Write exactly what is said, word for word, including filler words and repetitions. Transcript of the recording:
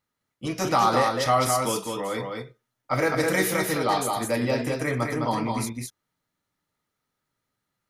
In totale, In totale Charles, Charles Godfrey, Godfrey avrebbe tre fratellastri dagli altri tre matrimoni di